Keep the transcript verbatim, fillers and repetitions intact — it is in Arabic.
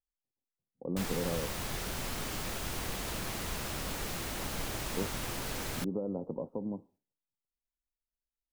ولا انت ايه رايك؟ بص، دي بقى اللي هتبقى صدمه.